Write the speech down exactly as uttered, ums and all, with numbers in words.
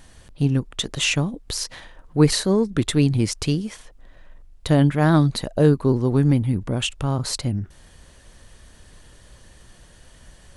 He looked at the shops, whistled between his teeth, turned round to ogle the women who brushed past him.